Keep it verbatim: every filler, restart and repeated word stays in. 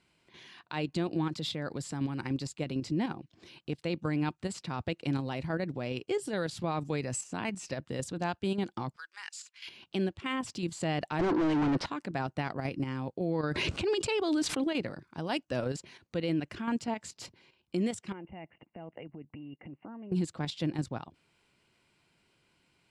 I don't want to share it with someone I'm just getting to know. If they bring up this topic in a lighthearted way, is there a suave way to sidestep this without being an awkward mess? In the past, you've said, I don't really want to talk about that right now, or can we table this for later? I like those, but in the context, in this context, felt it would be confirming his question as well.